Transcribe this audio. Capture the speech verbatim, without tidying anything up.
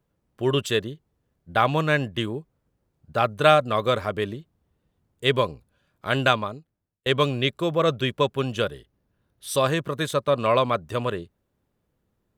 Puducherry, Daman and Diu, Dadra Nagar Haveli ଏବଂ ଆଣ୍ଡାମାନ ଏବଂ ନିକୋବର ଦ୍ୱୀପପୁଞ୍ଜରେ ଶହେ ପ୍ରତିଶତ ନଳ ମାଧ୍ୟମରେ